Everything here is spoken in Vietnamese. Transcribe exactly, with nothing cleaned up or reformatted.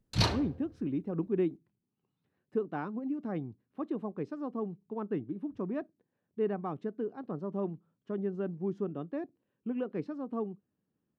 có hình thức xử lý theo đúng quy định. Thượng tá Nguyễn Hữu Thành, Phó trưởng phòng Cảnh sát Giao thông Công an tỉnh Vĩnh Phúc cho biết, để đảm bảo trật tự an toàn giao thông cho nhân dân vui xuân đón Tết, lực lượng Cảnh sát Giao thông